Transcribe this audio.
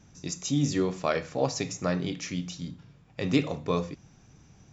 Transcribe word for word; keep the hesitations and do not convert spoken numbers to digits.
is T zero five four six nine eight three T and date of birth